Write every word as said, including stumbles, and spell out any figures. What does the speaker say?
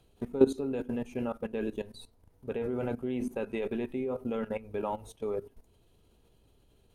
universal definition of intelligence, but everyone agrees that the ability of learning belongs to it.